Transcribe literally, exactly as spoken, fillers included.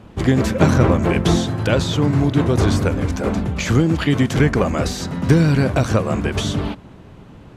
გენთ ახალ ამბებს და სომ მოდებაძესთან ერთად. ჩვენ მყიდით რეკლამას და არა ახალ ამბებს.